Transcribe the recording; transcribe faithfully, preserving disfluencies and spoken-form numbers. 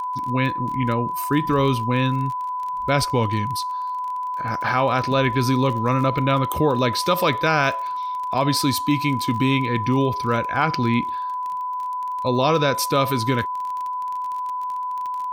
win, you know, free throws win basketball games. How athletic does he look running up and down the court? Like stuff like that. Obviously, speaking to being a dual threat athlete, a lot of that stuff is going to